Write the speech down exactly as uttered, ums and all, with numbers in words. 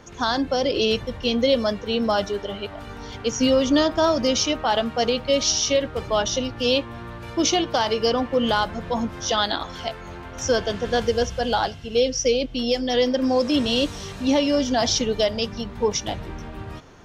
स्थान पर एक केंद्रीय मंत्री मौजूद रहेगा। इस योजना का उद्देश्य पारंपरिक शिल्प कौशल के कुशल कारीगरों को लाभ पहुंचाना है। स्वतंत्रता दिवस पर लाल किले से पीएम नरेंद्र मोदी ने यह योजना शुरू करने की घोषणा की थी।